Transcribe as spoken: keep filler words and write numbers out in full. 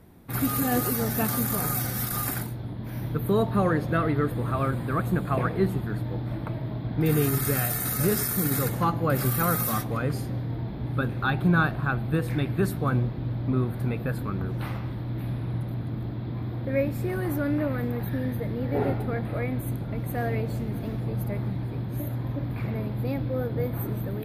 Because it goes back and forth. The flow of power is not reversible, however, the direction of power is reversible. Meaning that this can go clockwise and counterclockwise, but I cannot have this make this one move to make this one move. The ratio is one to one, which means that neither the torque or acceleration is increased or decreased. And an example of this is the